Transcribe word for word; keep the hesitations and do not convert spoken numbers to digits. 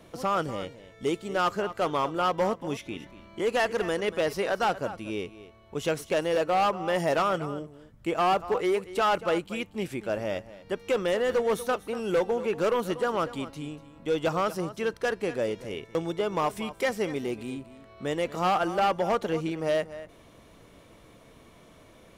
आसान है, लेकिन आखिरत का मामला बहुत मुश्किल। ये कहकर मैंने पैसे अदा कर दिए। वो शख्स कहने लगा, मैं हैरान हूँ कि आपको एक चारपाई की इतनी फिक्र है, जबकि मैंने तो वो सब इन लोगों के घरों से जमा की थी जो यहाँ से हिजरत करके गए थे, तो मुझे माफी कैसे मिलेगी? मैंने कहा, अल्लाह बहुत रहीम है।